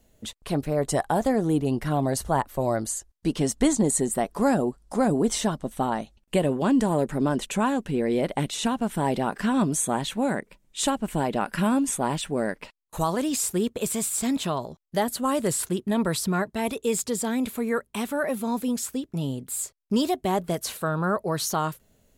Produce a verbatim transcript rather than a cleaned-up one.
compared to other leading commerce platforms. Because businesses that grow, grow with Shopify. Get a one dollar per month trial period at shopify.com slash work. Shopify.com slash work. Quality sleep is essential. That's why the Sleep Number Smart Bed is designed for your ever-evolving sleep needs. Need a bed that's firmer or soft?